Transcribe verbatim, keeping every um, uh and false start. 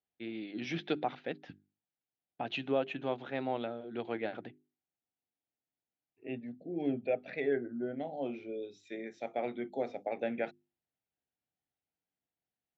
et juste parfaite, bah, tu dois tu dois vraiment la le regarder. Et du coup, heu, d'après le nom, je c'est ça parle de quoi? Ça parle d'un gar